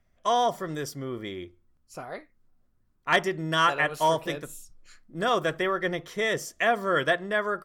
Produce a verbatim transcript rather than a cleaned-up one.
all from this movie. Sorry? I did not at all think that... No, that they were going to kiss, ever. That never